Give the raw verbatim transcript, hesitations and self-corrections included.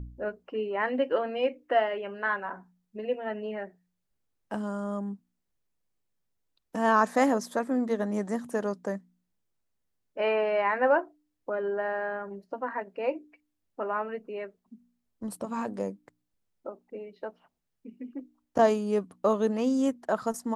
اوكي، عندك اغنية آه، يمنعنا، مين اللي مغنيها؟ أم... أنا عارفاها بس مش عارفة مين بيغنيها، دي اختيارات طيب. إيه، عنبة ولا مصطفى حجاج ولا عمرو دياب؟ مصطفى حجاج. اوكي، شاطر. طيب أغنية أخصم